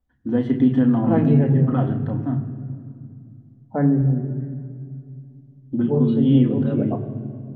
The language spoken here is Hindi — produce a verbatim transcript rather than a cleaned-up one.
वैसे टीचर ना हो तो पढ़ा सकता हूँ ना। हाँ जी हाँ जी, बिल्कुल यही होता है भाई।